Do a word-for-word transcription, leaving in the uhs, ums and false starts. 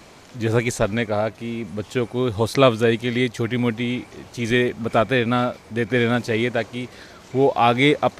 जैसा कि सर ने कहा कि बच्चों को हौसला अफजाई के लिए छोटी मोटी चीज़ें बताते रहना देते रहना चाहिए ताकि वो आगे अप